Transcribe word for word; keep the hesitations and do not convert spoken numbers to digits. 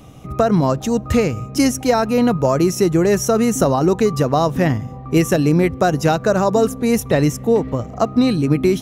पर मौजूद थे, जिसके आगे इन बॉडी से जुड़े सभी सवालों के जवाब हैं। इस लिमिट पर जाकर हबल स्पेस टेलीस्कोप अपनी लिमिटेशन